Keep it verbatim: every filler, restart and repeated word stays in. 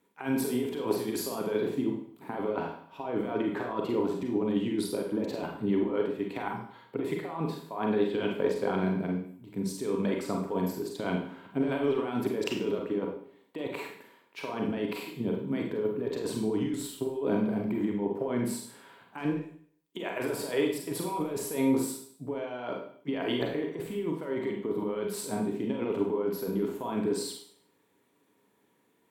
And so you have to also decide that if you have a high-value card, you always do want to use that letter in your word if you can. But if you can't, fine, you turn face down, and, and you can still make some points this turn. And then over the rounds, you basically build up your deck, try and make you know make the letters more useful and, and give you more points. And yeah, as I say, it's it's one of those things where yeah, yeah, if you're very good with words and if you know a lot of words, then you'll find this